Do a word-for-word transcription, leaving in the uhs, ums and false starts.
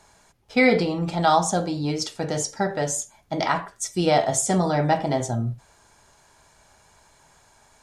Pyridine can also be used for this purpose and acts via a similar mechanism.